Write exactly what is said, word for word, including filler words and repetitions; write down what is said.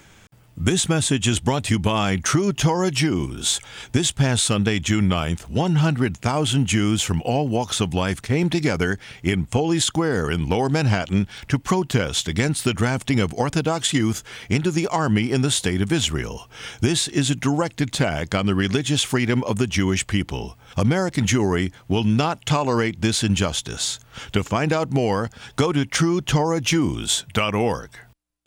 This message is brought to you by True Torah Jews. This past Sunday, June ninth, one hundred thousand Jews from all walks of life came together in Foley Square in Lower Manhattan to protest against the drafting of Orthodox youth into the army in the State of Israel. This is a direct attack on the religious freedom of the Jewish people. American Jewry will not tolerate this injustice. To find out more, go to true torah jews dot org.